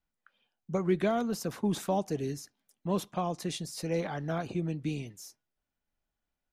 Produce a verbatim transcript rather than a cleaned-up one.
But regardless of whose fault it is, most politicians today are not human beings.